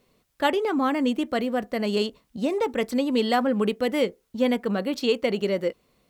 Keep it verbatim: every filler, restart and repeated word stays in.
கடினமான நிதி பரிவர்த்தனையை எந்த பிரச்சனையும் இல்லாமல் முடிப்பது எனக்கு மகிழ்ச்சியைத் தருகிறது.